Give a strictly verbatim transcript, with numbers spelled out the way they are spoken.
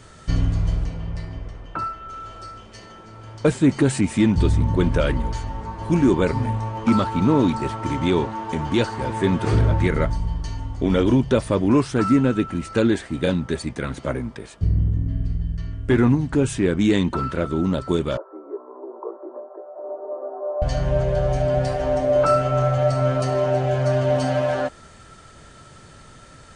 Hace casi ciento cincuenta años, Julio Verne imaginó y describió, en Viaje al centro de la Tierra, una gruta fabulosa llena de cristales gigantes y transparentes. Pero nunca se había encontrado una cueva así en ningún continente.